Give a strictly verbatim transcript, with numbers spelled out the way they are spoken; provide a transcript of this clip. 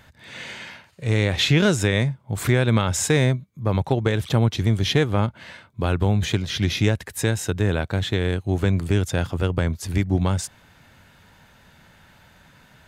השיר הזה הופיע למעשה במקור ב-אלף תשע מאות שבעים ושבע, באלבום של שלישיית קצה השדה, להקה שראובן גבירץ היה חבר בהם, צבי בומאס.